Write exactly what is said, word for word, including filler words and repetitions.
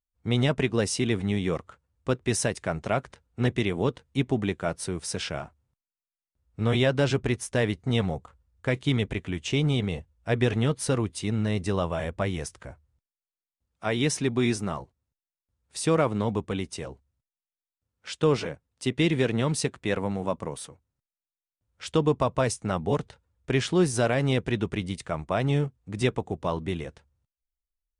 Меня пригласили в Нью-Йорк подписать контракт на перевод и публикацию в США. Но я даже представить не мог, какими приключениями обернется рутинная деловая поездка. А если бы и знал, все равно бы полетел. Что же, теперь вернемся к первому вопросу. Чтобы попасть на борт, пришлось заранее предупредить компанию, где покупал билет.